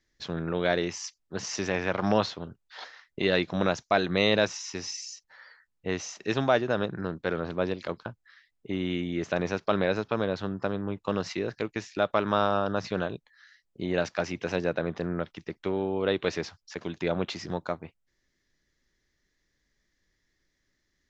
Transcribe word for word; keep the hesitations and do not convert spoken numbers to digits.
Son lugares, pues, es, es hermoso. Y hay como unas palmeras, es, es, es un valle también, no, pero no es el Valle del Cauca. Y están esas palmeras, esas palmeras son también muy conocidas, creo que es la palma nacional. Y las casitas allá también tienen una arquitectura y pues eso, se cultiva muchísimo café.